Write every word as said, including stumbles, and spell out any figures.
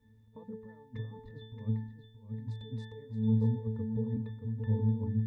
Father Brown dropped his book and stood staring with a look of blank mental ruin.